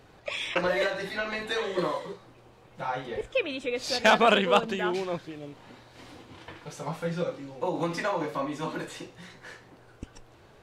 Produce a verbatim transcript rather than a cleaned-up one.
Ma ne arrivati finalmente uno. Dai. Perché mi dice che sono Siamo arrivati uno finalmente. Questa ma fai i soldi. Oh, continuavo che fammi i soldi.